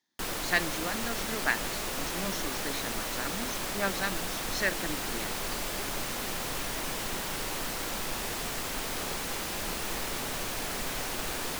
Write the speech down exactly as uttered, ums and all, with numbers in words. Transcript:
Sant Joan dels Llogats, els Mossos deixen els amos i els amos cerquen criats.